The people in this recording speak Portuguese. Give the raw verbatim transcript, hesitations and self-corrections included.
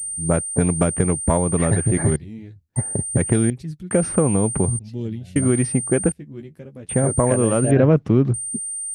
batendo, batendo palma do lado da figurinha. Aquilo não tinha explicação não, pô. Um bolinho de figurinha, cinquenta figurinhas, o cara batia uma O palma do cara lado e já, virava tudo.